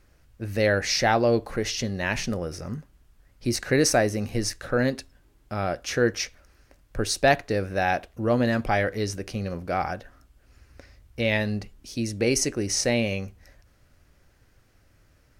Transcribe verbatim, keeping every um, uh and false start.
their shallow Christian nationalism. He's criticizing his current uh, church perspective that Roman Empire is the kingdom of God. And he's basically saying